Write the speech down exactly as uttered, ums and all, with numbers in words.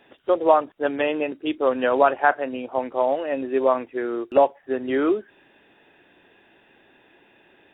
don't want the mainland people know what happened in Hong Kong, and they want to lock the news.